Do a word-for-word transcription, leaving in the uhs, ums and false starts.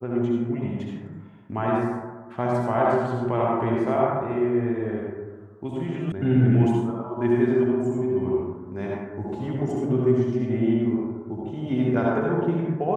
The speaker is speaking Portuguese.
exatamente política, mas faz parte, se você parar para pensar, é, os vídeos, né, demonstrando a defesa do consumidor, né, o que o consumidor tem de direito, o que ele, até o que ele pode